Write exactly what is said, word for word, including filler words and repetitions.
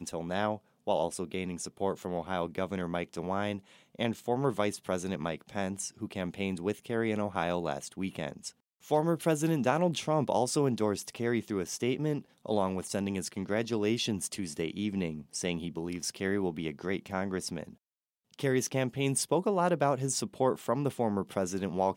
until now, while also gaining support from Ohio Governor Mike DeWine and former Vice President Mike Pence, who campaigned with Kerry in Ohio last weekend. Former President Donald Trump also endorsed Kerry through a statement, along with sending his congratulations Tuesday evening, saying he believes Kerry will be a great congressman. Kerry's campaign spoke a lot about his support from the former president while